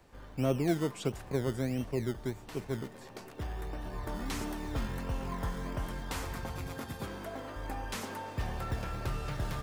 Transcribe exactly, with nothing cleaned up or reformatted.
na długo przed wprowadzeniem produktów do produkcji.